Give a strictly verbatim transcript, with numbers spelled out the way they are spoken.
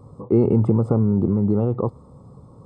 ايه انت مثلا من من دماغك اصلا؟